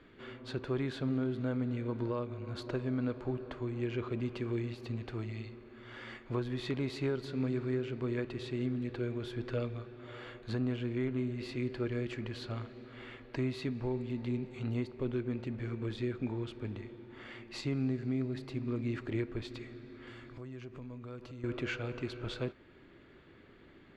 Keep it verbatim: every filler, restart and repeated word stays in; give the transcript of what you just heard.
Сотвори со мною знамение во благо, настави меня на путь Твой, еже ходите во истине Твоей. Возвесели сердце мое, еже боятися имени Твоего святаго, за нежевели еси и творяй чудеса. Ты еси Бог един, и несть подобен Тебе в бозех, Господи, сильный в милости и благий в крепости. Во еже помогать и утешать и спасать.